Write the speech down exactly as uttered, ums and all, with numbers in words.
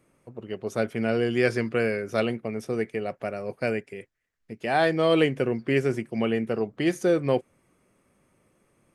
Porque pues al final del día siempre salen con eso de que la paradoja de que, de que, ay, no, le interrumpiste, y como le interrumpiste, no